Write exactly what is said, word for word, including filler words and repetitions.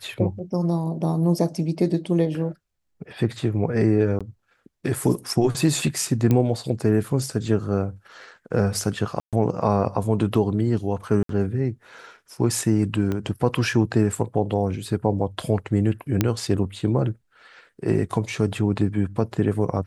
effectivement, dans, dans, dans nos activités de tous les jours. effectivement. Et il faut, faut aussi se fixer des moments sans téléphone, c'est-à-dire euh, euh, c'est-à-dire avant, à- avant de dormir ou après le réveil. Il faut essayer de ne pas toucher au téléphone pendant, je sais pas moi, trente minutes, une heure, c'est l'optimal. Et comme tu as dit au début, pas de téléphone à